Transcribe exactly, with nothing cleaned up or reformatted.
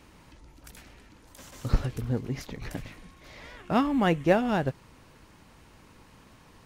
Looks like a Middle Eastern country. Oh my god!